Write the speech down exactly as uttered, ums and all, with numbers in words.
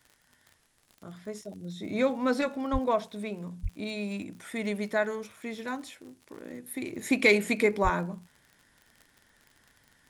à refeição. Mas eu, mas eu, como não gosto de vinho e prefiro evitar os refrigerantes, fi- fiquei, fiquei pela água.